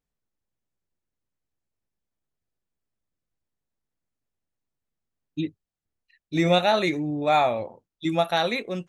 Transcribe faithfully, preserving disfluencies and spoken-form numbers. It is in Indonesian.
Li- Lima kali, wow. Lima kali untuk